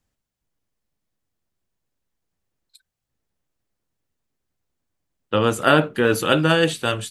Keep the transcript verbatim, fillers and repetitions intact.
طب اسالك سؤال ده، مش مش